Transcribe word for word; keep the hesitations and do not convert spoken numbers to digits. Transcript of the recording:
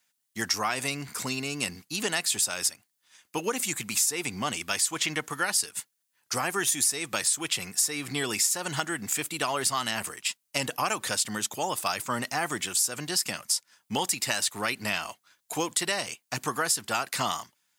You're driving, cleaning, and even exercising. But what if you could be saving money by switching to Progressive? Drivers who save by switching save nearly seven hundred fifty dollars on average. And auto customers qualify for an average of seven discounts. Multitask right now. Quote today at Progressive dot com.